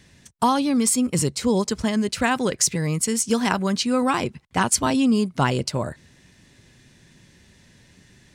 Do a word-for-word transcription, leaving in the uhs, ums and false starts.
All you're missing is a tool to plan the travel experiences you'll have once you arrive. That's why you need Viator.